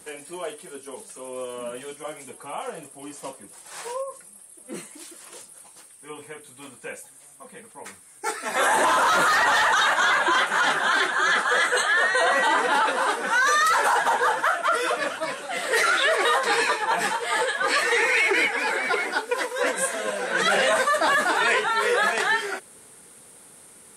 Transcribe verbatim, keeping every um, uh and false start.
And two, I kill a joke. So uh, you're driving the car and the police stop you. You'll have to do the test. Okay, no problem. wait, wait, wait.